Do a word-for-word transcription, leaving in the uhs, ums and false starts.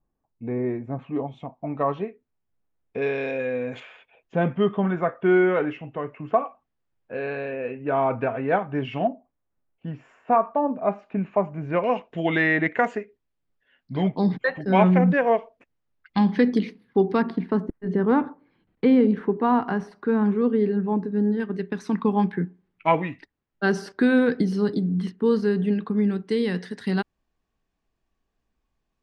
Les influenceurs engagés, euh, c'est un peu comme les acteurs, les chanteurs et tout ça. Euh, Il y a derrière des gens qui s'attendent à ce qu'ils fassent des erreurs pour les, les casser. Donc, En il ne fait, faut pas faire euh, d'erreur. en fait, il faut pas qu'ils fassent des erreurs et il faut pas à ce qu'un jour ils vont devenir des personnes corrompues. Ah oui, Parce que ils, ont- ils disposent d'une communauté euh, très très large.